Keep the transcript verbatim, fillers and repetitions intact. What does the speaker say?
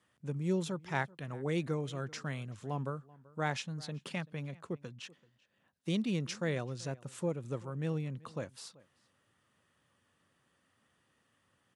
The mules are packed, and away goes our train of lumber, rations, and camping equipage. The Indian Trail is at the foot of the Vermilion Cliffs.